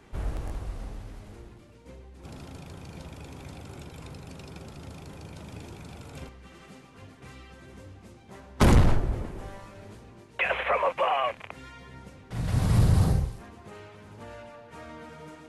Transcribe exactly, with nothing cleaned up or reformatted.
Death from above.